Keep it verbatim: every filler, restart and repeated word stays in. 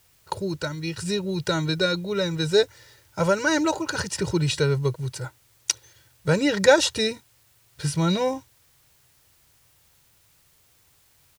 לקחו אותם והחזירו אותם ודאגו להם וזה, אבל מה, הם לא כל כך הצליחו להשתלב בקבוצה. ואני הרגשתי בזמנו